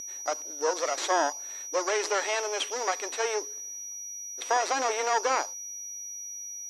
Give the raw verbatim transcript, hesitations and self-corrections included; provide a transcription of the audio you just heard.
I, those that I saw, that raised their hand in this room, I can tell you, as far as I know, you know God.